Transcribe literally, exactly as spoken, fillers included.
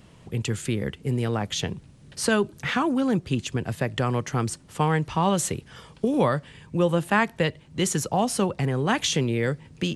interfered in the election. So how will impeachment affect Donald Trump's foreign policy? Or will the fact that this is also an election year be